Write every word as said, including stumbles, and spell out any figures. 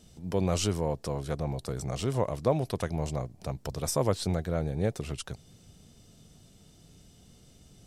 bo na żywo to wiadomo, to jest na żywo, a w domu to tak można tam podrasować te nagrania, nie? Troszeczkę